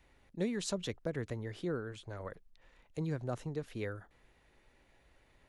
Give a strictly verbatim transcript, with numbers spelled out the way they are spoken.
Know your subject better than your hearers know it, and you have nothing to fear.